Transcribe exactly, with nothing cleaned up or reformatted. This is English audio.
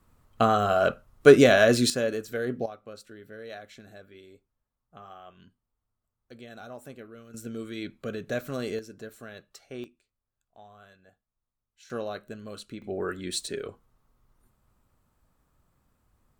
Uh, but yeah, as you said, it's very blockbustery, very action heavy. Um, again, I don't think it ruins the movie, but it definitely is a different take on Sherlock than most people were used to.